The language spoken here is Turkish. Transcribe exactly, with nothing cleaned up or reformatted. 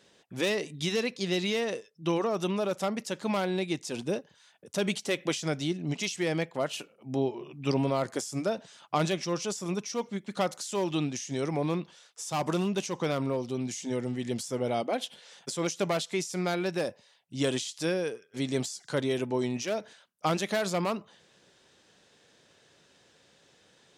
ve giderek ileriye doğru adımlar atan bir takım haline getirdi. E, tabii ki tek başına değil, müthiş bir emek var bu durumun arkasında. Ancak George Russell'ın da çok büyük bir katkısı olduğunu düşünüyorum. Onun sabrının da çok önemli olduğunu düşünüyorum Williams'la beraber. Sonuçta başka isimlerle de yarıştı Williams kariyeri boyunca. Ancak her zaman